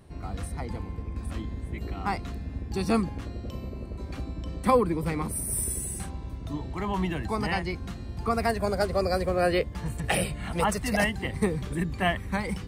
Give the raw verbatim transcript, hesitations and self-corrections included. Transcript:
カーです。はい、じゃあ持っててください。ステッカー。はい、じゃじゃん。タオルでございます。これも緑ですね。こんな感じ。こんな感じ、こんな感じ、こんな感じ、こんな感じ。めっちゃ近い。合ってないって。絶対。はい。